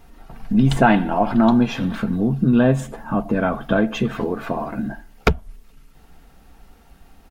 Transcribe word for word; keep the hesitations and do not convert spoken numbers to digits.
Wie sein Nachname schon vermuten lässt, hat er auch deutsche Vorfahren.